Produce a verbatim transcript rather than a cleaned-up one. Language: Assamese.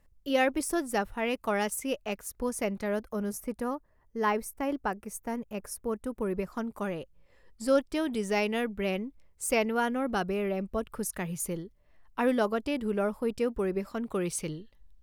ইয়াৰ পিছত জাফাৰে কৰাচী এক্সপো চেণ্টাৰত অনুষ্ঠিত লাইফষ্টাইল পাকিস্তান এক্সপোতো পৰিৱেশন কৰে, য'ত তেওঁ ডিজাইনাৰ ব্ৰেণ্ড চেনৱানৰ বাবে ৰেম্পত খোজ কাঢ়িছিল আৰু লগতে ঢোলৰ সৈতেও পৰিৱেশন কৰিছিল।